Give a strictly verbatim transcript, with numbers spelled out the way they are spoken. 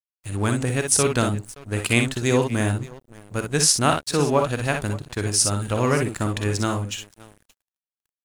And when they had so done, they came to the old man, but this not till what had happened to his son had already come to his knowledge.